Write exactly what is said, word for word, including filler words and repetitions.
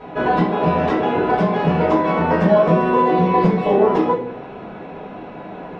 One, four.